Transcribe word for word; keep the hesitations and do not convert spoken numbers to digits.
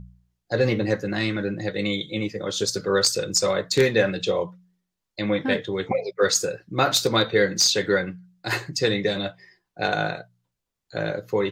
I didn't even have the name. I didn't have any anything. I was just a barista. And so I turned down the job and went back to working as a barista, much to my parents' chagrin, turning down a, uh, a forty